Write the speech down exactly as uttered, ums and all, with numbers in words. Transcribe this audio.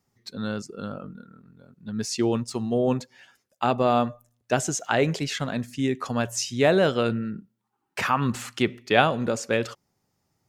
eine, eine Mission zum Mond. Aber dass es eigentlich schon einen viel kommerzielleren Kampf gibt, ja, um das Weltraum